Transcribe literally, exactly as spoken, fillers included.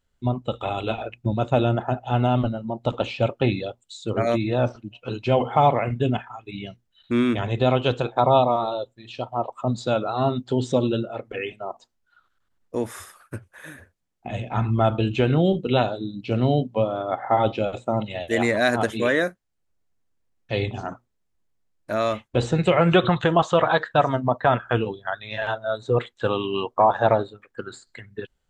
منطقة، لا مثلا أنا من المنطقة الشرقية في اه. السعودية، في الجو حار عندنا حاليا. امم. يعني درجة الحرارة في شهر خمسة الآن توصل للأربعينات. اوف. أي أما بالجنوب لا، الجنوب آه، حاجة ثانية يعني الدنيا اهدى نهائيا. شويه. أي نعم. اه. بس أنتم عندكم في مصر أكثر من مكان حلو، يعني أنا زرت القاهرة، زرت الإسكندرية.